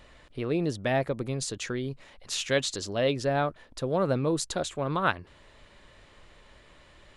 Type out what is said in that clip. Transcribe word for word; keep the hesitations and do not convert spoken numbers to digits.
He leaned his back up against a tree and stretched his legs out till one of them most touched one of mine.